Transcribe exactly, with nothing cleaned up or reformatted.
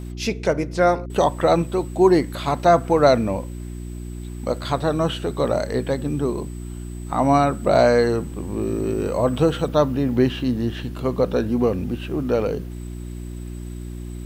শিক্ষাবিদরা চক্রান্ত করে খাতা পোড়ানো বা খাতা নষ্ট করা, এটা কিন্তু আমার প্রায় অর্ধ শতাব্দীর বেশি যে শিক্ষকতা জীবন বিশ্ববিদ্যালয়ে